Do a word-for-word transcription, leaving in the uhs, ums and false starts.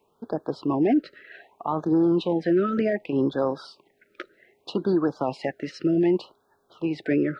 at this moment, all the angels and all the archangels, to be with us at this moment. Please bring your